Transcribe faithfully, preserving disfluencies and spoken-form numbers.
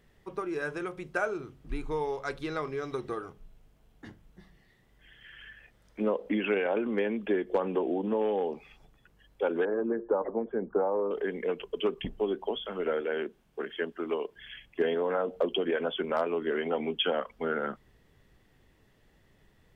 Autoridades del hospital, dijo aquí en la Unión, doctor. No, y realmente cuando uno tal vez él estaba concentrado en otro, otro tipo de cosas, ¿verdad? Por ejemplo, lo, que venga una autoridad nacional o que venga mucha... Bueno,